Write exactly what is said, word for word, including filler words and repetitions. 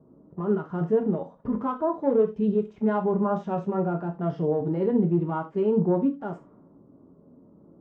Ման նախաձեռնող Թուրքական խորհրդի և Չմիավորման շարժման գագաթնաժողովները նվիրված էին կովիդ տասնինը